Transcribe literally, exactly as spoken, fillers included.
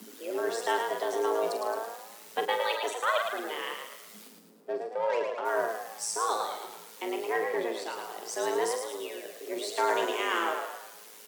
humor stuff that doesn't always work. But then, like, aside from that, the stories are solid, and the characters are solid. So in this one, you're, you're starting out